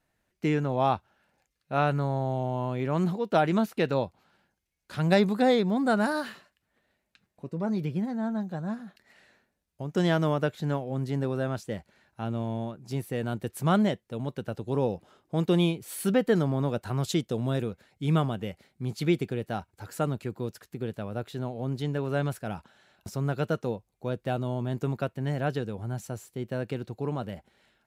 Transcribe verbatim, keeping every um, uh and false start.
っていうのはあのー、いろんなことありますけど感慨深いもんだな。言葉にできないな。なんかな本当にあの私の恩人でございまして、あのー、人生なんてつまんねえって思ってたところを本当に全てのものが楽しいと思える今まで導いてくれた、たくさんの曲を作ってくれた私の恩人でございますから、そんな方とこうやってあの面と向かってねラジオでお話しさせていただけるところまで